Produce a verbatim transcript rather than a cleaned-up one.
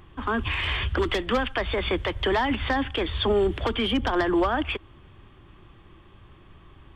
Hein. Quand elles doivent passer à cet acte-là, elles savent qu'elles sont protégées par la loi,